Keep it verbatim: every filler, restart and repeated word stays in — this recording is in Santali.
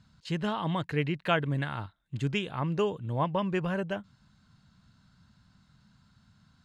ᱪᱮᱫᱟᱜ ᱟᱢᱟᱜ ᱠᱨᱮᱰᱤᱴ ᱠᱟᱨᱰ ᱢᱮᱱᱟᱜᱼᱟ ᱡᱩᱫᱤ ᱟᱢ ᱫᱚ ᱱᱚᱶᱟ ᱵᱟᱢ ᱵᱮᱵᱚᱦᱟᱨ ᱮᱫᱟ ?